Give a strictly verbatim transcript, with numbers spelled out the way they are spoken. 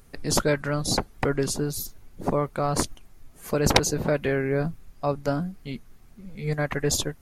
Squadrons produces forecasts for a specified area of the United States.